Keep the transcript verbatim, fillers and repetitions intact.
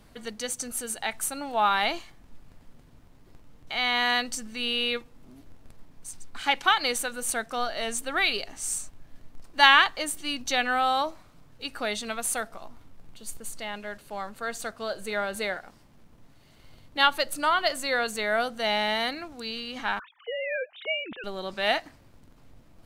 the distances x and y, and the hypotenuse of the circle is the radius. That is the general equation of a circle, just the standard form for a circle at zero, zero. Now if it's not at zero, zero, then we have a little bit.